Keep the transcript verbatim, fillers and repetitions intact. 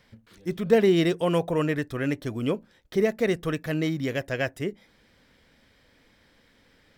Itunda rĩrĩ onokorwo nĩ rĩtũre nĩ kĩgunyo kĩrĩa kĩrĩtũrĩkanĩirie gatagati